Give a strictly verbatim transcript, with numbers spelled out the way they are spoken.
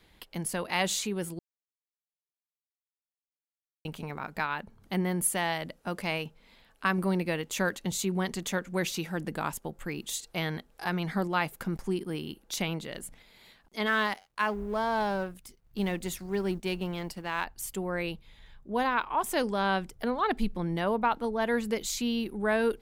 And so as she was thinking about God, and then said, okay, I'm going to go to church. And she went to church where she heard the gospel preached. And I mean, her life completely changes. And I, I loved, you know, just really digging into that story. What I also loved, and a lot of people know about the letters that she wrote,